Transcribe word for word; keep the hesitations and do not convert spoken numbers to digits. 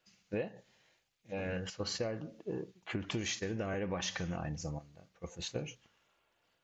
ve e, Sosyal e, Kültür İşleri Daire Başkanı aynı zamanda profesör.